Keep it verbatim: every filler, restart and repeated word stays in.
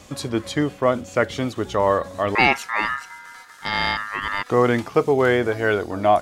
To the two front sections, which are our leaves. Go ahead and clip away the hair that we're not